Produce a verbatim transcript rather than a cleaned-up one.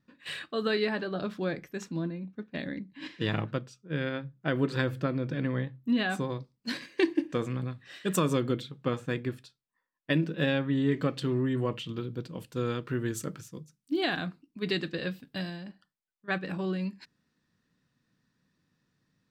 Although you had a lot of work this morning preparing. Yeah, but uh, I would have done it anyway. Yeah. So it doesn't matter. It's also a good birthday gift. And uh, we got to rewatch a little bit of the previous episodes. Yeah, we did a bit of uh, rabbit holing.